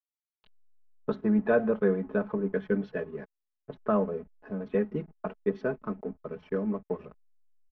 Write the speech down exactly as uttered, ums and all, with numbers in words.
L'estimat de realitzar fabricació en sèrie, estalvi energètic per peça en comparació amb la fosa.